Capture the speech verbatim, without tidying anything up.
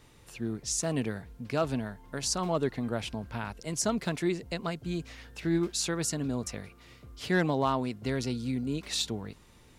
through senator, governor, or some other congressional path. In some countries, it might be through service in the military. Here in Malawi, there's a unique story.